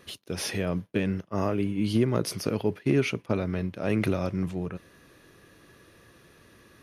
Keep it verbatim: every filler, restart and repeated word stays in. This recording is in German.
nicht, dass Herr Ben Ali jemals ins Europäische Parlament eingeladen wurde.